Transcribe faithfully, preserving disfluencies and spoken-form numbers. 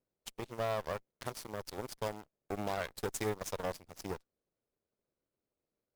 sprechen wir, kannst du mal zu uns kommen, um mal zu erzählen, was da draußen passiert.